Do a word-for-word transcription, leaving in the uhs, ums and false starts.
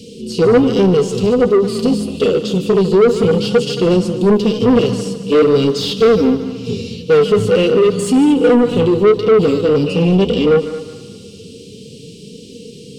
John Ennis Tagebuch des deutschen Philosophen und Schriftstellers Günther Enders, ehemals Stern, welches er im Exil in Hollywood im Jahre neunzehnhunderteinundachtzig